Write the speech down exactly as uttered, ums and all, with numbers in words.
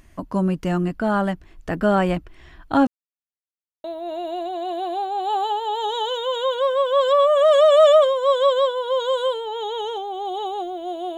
komiteonge kaale ta gaaje av